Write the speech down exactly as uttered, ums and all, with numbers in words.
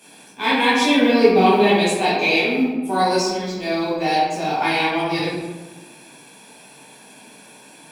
I'm actually really bummed that I missed that game. For our listeners know that, uh, I am on the other